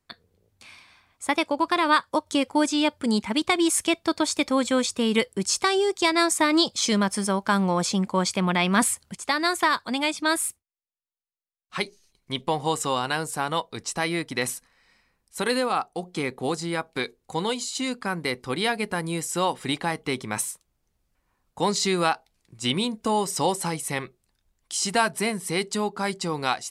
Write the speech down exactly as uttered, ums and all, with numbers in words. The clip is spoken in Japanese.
さて、ここからは OK コージーアップにたびたび助っ人として登場している内田裕樹アナウンサーに週末増刊号を進行してもらいます。内田アナウンサー、お願いします。はい、日本放送アナウンサーの内田裕樹です。それでは OK コージーアップ、このいっしゅうかんで取り上げたニュースを振り返っていきます。今週は自民党総裁選、岸田前政調会長が